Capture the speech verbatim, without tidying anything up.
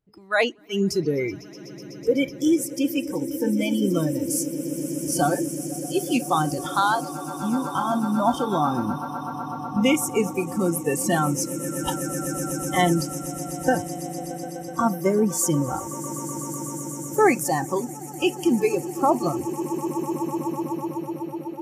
Great thing to do, but it is difficult for many learners. So, if you find it hard, you are not alone. This is because the sounds and th are very similar. For example, it can be a problem